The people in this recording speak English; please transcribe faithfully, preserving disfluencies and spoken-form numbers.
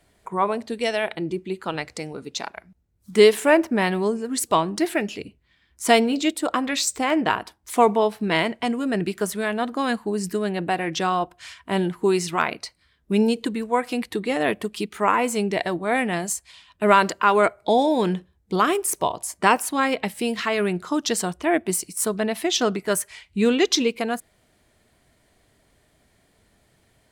growing together and deeply connecting with each other. Different men will respond differently. So I need you to understand that for both men and women, because we are not going who is doing a better job and who is right. We need to be working together to keep rising the awareness around our own blind spots. That's why I think hiring coaches or therapists is so beneficial, because you literally cannot